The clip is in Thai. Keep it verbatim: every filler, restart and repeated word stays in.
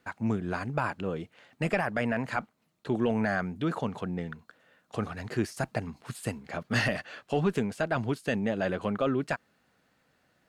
หลักหมื่นล้านบาทเลยในกระดาษใบนั้นครับถูกลงนามด้วยคนคนหนึ่งคนคนนั้นคือซัดดัมฮุสเซนครับแม่พอพูดถึงซัดดัมฮุสเซนเนี่ยหลายๆคนก็รู้จัก